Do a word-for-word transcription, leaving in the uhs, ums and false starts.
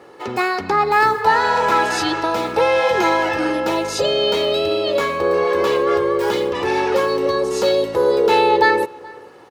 だから私とても嬉しいよ。よろしくね。